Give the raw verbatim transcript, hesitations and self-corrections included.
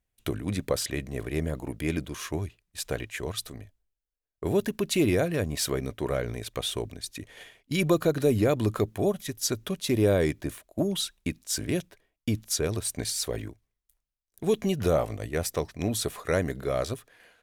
то люди последнее время огрубели душой и стали черствыми. Вот и потеряли они свои натуральные способности, ибо когда яблоко портится, то теряет и вкус, и цвет, и целостность свою. Вот недавно я столкнулся в храме газов